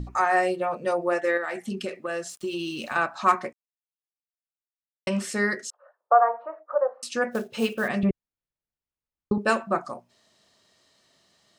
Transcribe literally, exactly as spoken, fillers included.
I don't know whether, I think it was the uh, pocket inserts, but I just put a strip of paper under the belt buckle.